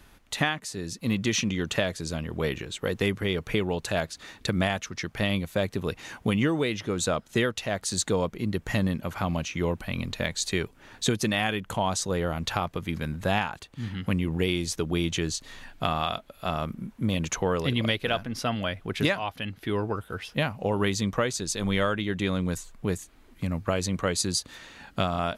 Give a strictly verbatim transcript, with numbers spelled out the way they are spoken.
taxes in addition to your taxes on your wages, right? They pay a payroll tax to match what you're paying effectively. When your wage goes up, their taxes go up independent of how much you're paying in tax too. So it's an added cost layer on top of even that mm-hmm. when you raise the wages uh, um, mandatorily. And you like make it that. up in some way, which is yeah. often fewer workers. Yeah, or raising prices. And we already are dealing with, with you know, rising prices uh,